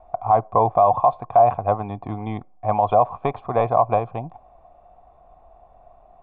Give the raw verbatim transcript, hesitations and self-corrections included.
high-profile gasten krijgen. Dat hebben we natuurlijk nu helemaal zelf gefixt voor deze aflevering.